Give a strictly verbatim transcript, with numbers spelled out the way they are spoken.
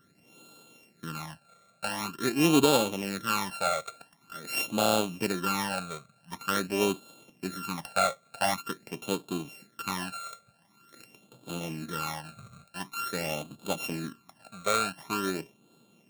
You know? And it really does. I mean, it has like a small bit of down on the, the cardboard. This is in a plastic protective case. And, um, it's, uh, got some very cool